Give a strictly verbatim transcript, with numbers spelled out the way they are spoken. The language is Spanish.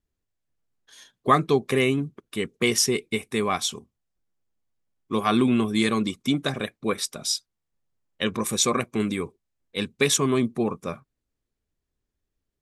¿Cuánto creen que pese este vaso? Los alumnos dieron distintas respuestas. El profesor respondió: el peso no importa.